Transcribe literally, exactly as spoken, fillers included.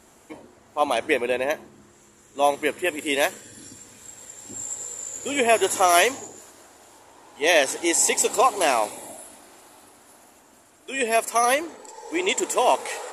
ความหมายเปลี่ยนไปเลยนะฮะลองเปรียบเทียบอีกทีนะ Do you have the time? Yes, it's six o'clock now. Do you have time? We need to talk.